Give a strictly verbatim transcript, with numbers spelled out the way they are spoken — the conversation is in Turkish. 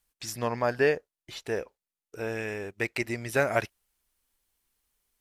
Biz normalde işte eee, beklediğimizden